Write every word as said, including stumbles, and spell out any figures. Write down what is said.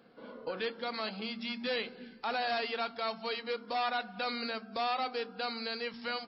O de kama hijiden ala ya yira k'a fɔ i bɛ baara daminɛ baara bɛ daminɛ ni fɛn